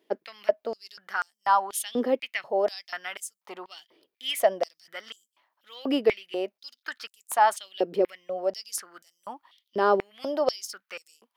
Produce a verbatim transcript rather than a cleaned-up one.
ಹತ್ತೊಂಬತ್ತು ವಿರುದ್ಧ ನಾವು ಸಂಘಟಿತ ಹೋರಾಟ ನಡೆಸುತ್ತಿರುವ ಈ ಸಂದರ್ಭದಲ್ಲಿ ರೋಗಿಗಳಿಗೆ ತುರ್ತು ಚಿಕಿತ್ಸಾ ಸೌಲಭ್ಯವನ್ನು ಒದಗಿಸುವುದನ್ನು ನಾವು ಮುಂದುವರಿಸುತ್ತೇವೆ.